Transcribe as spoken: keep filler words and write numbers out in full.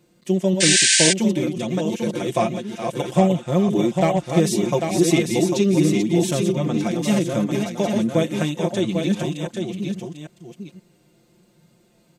中方對直播中斷有乜嘢嘅睇法？陸康響回答嘅時候表示冇正面回應上述嘅問題，只係強調郭文貴係國際刑警組織。